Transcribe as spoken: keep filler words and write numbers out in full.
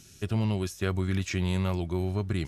Этому новости об увеличении налогового бремени